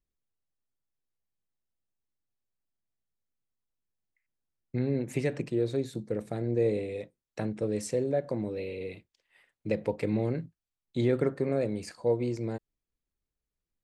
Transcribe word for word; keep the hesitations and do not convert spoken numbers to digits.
Mm, fíjate que yo soy súper fan de tanto de Zelda como de, de Pokémon. Y yo creo que uno de mis hobbies